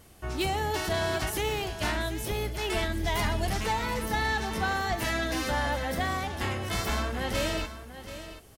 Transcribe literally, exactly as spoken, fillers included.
You took seek, I'm sitting in there with a taste of a poison paradise.